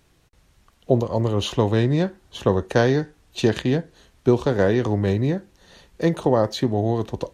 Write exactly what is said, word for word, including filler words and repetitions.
Onder andere Slovenië, Slowakije, Tsjechië, Bulgarije, Roemenië en Kroatië behoren tot de